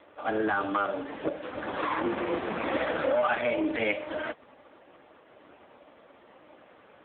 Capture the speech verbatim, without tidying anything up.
panlamang o ahente